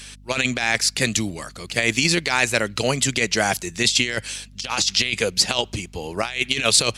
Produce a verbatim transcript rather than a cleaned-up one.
running backs can do work, okay? These are guys that are going to get drafted this year. Josh Jacobs help people, right? You know, so